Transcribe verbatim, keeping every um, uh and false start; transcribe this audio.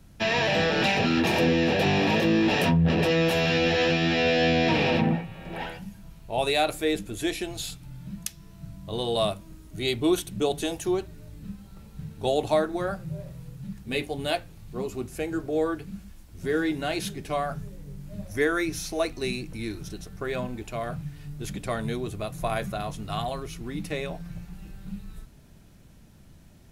All the out-of-phase positions, a little uh, V A boost built into it, gold hardware, maple neck, rosewood fingerboard, very nice guitar, very slightly used. It's a pre-owned guitar. This guitar new was about five thousand dollars retail.